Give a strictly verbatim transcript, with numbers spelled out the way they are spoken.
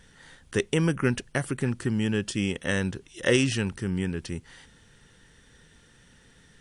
the immigrant African community and Asian community